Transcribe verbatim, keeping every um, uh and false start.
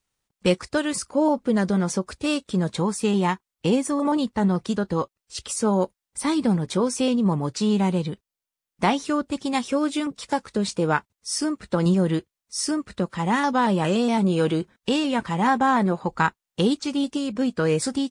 ベクトルスコープなどの測定器の調整や映像モニタの輝度と色相、彩度の調整にも用いられる。代表的な標準規格としては、スンプトによる、スンプトカラーバーやエーエーによる A やカラーバーのほか、エイチディーティーブイ と エスディー